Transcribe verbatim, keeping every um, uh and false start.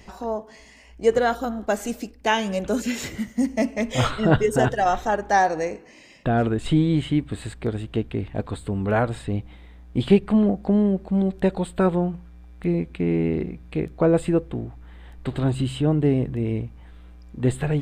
Yo trabajo en Pacific Time, entonces empiezo a trabajar tarde. Tarde, sí, sí, pues es que ahora sí que hay que acostumbrarse. ¿Y qué, cómo, cómo, cómo te ha costado? ¿Qué, qué, qué, cuál ha sido tu, tu transición de, de, de estar ahí